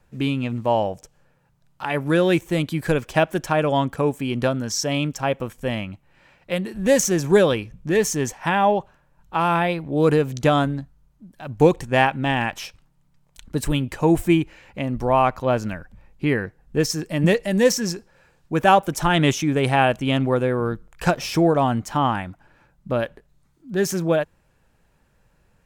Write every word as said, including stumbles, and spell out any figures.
being involved. I really think you could have kept the title on Kofi and done the same type of thing. And this is really, this is how I would have done, booked that match between Kofi and Brock Lesnar. Here, this is, and, th- and this is without the time issue they had at the end where they were cut short on time. But this is what